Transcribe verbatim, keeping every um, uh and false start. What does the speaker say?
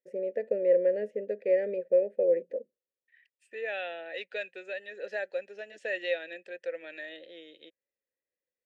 cocinita con mi hermana siento que era mi juego favorito. Sí, ah, ¿y cuántos años, o sea, cuántos años se llevan entre tu hermana y, y...